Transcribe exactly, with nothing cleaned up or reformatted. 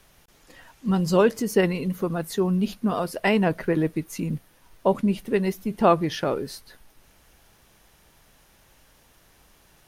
Man sollte seine Information nicht nur aus einer Quelle beziehen, auch nicht wenn es die Tagesschau ist.